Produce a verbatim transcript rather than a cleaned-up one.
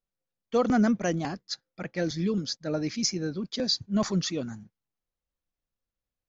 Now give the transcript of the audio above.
Tornen emprenyats perquè els llums de l'edifici de dutxes no funcionen.